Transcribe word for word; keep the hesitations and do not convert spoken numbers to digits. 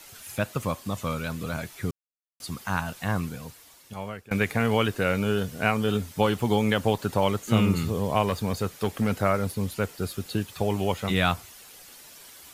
fett att få öppna för ändå det här kullet som är Anvil. Ja, verkligen. Det kan ju vara lite nu. Anvil var ju på gång där på åttiotalet sen, mm. så alla som har sett dokumentären som släpptes för typ tolv år sedan. Ja.